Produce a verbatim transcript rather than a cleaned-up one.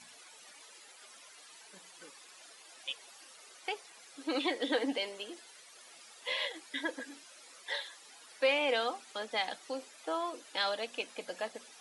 Sí, lo entendí. Pero, o sea, justo ahora que, que tocas